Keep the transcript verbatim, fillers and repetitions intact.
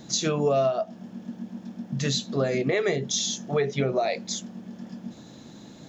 to uh, display an image with your light.